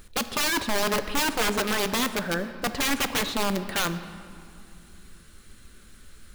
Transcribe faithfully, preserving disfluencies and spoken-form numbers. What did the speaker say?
It came to her that painful as it might be for her, the time for questioning had come.